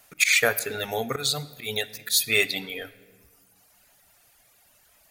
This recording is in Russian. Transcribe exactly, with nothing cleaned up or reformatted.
тщательным образом приняты к сведению.